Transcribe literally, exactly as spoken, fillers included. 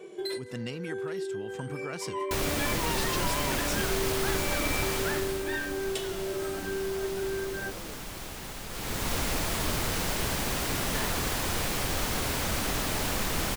with the Name Your Price tool from Progressive. It's just